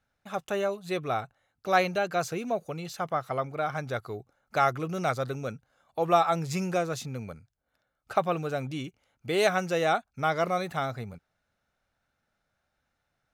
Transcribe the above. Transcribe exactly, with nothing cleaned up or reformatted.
थांनाय हाबथायाव जेब्ला क्लायेन्टआ गासै मावख'नि साफा खालामग्रा हान्जाखौ गाग्लोबनो नाजादोंमोन अब्ला आं जिंगा जासिनदोंमोन। खाफाल मोजां दि बे हान्जाया नागारनानै थाङाखैमोन!